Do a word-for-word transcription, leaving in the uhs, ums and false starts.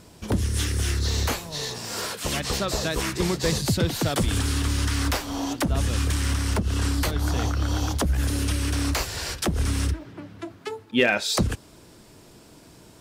That sub, that inward bass is so subby. I love it. So sick. Yes.